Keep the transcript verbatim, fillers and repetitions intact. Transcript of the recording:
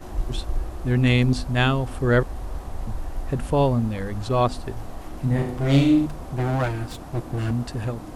Their names, now forever, had fallen there exhausted, and had remained the last with none to help.